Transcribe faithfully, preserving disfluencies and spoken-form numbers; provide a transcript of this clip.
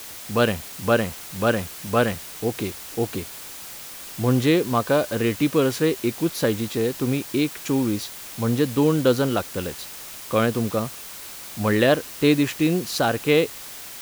बरें बरें बरें बरें ओके ओके. म्हणजे म्हाका रेटीपरसय एकूच सायजीचे तुमी एक चोवीस, म्हणजे दोन डझन लागतलेच, कळ्ळें तुमकां? म्हणल्यार ते दिश्टीन सारके